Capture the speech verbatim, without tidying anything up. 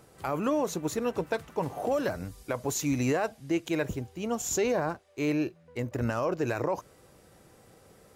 habló, se pusieron en contacto con Holland, la posibilidad de que el argentino sea el entrenador de La Roja.